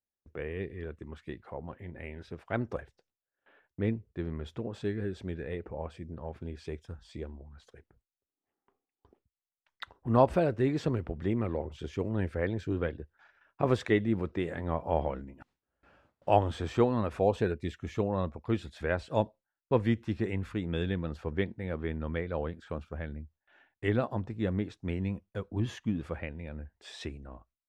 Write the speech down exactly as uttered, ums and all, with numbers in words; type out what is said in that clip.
tilbage, eller det måske kommer en anelse fremdrift. Men det vil med stor sikkerhed smitte af på os i den offentlige sektor, siger Mona Striib. Hun opfatter det ikke som et problem, at organisationerne i forhandlingsudvalget har forskellige vurderinger og holdninger. Organisationerne fortsætter diskussionerne på kryds og tværs om, hvorvidt de kan indfri medlemmernes forventninger ved en normal overenskomstforhandling, eller om det giver mest mening at udskyde forhandlingerne til senere.